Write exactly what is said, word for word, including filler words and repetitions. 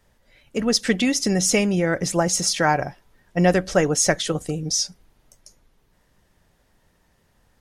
It was produced in the same year as Lysistrata, another play with sexual themes.